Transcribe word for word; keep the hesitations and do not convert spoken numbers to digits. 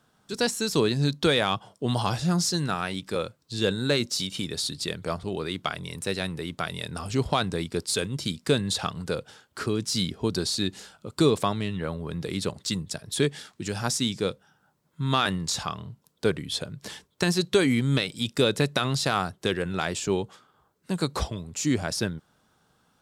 就在思索一件事，对啊，我们好像是拿一个人类集体的时间，比方说我的一百年再加你的一百年，然后去换的一个整体更长的科技或者是各方面人文的一种进展，所以我觉得它是一个漫长的旅程。但是对于每一个在当下的人来说，那个恐惧还是很